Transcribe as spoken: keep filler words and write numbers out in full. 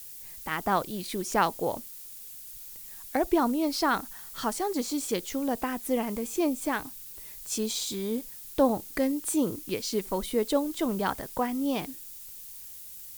达到艺术效果。而表面上好像只是写出了大自然的现象，其实动跟静也是佛学中重要的观念。